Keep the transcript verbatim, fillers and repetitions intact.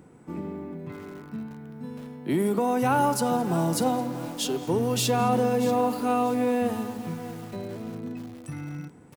如果要怎么走，是不晓得有好远。